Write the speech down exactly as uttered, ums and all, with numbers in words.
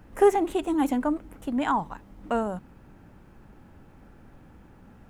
คือฉันคิดยังไงฉันก็คิดไม่ออกอ่ะเออ